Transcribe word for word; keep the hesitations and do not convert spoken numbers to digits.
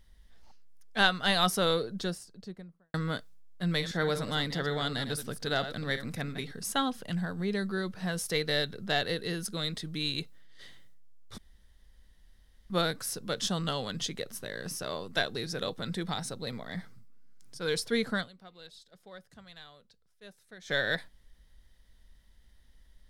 Um, I also, just to confirm and make sure I wasn't lying to everyone, I just looked it up, and Raven Kennedy herself in her reader group has stated that it is going to be books, but she'll know when she gets there, so that leaves it open to possibly more. So there's three currently published, a fourth coming out, fifth for sure.